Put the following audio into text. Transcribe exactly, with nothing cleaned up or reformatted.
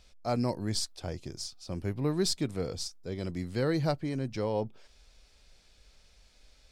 are not risk takers. Some people are risk adverse. They're going to be very happy in a job.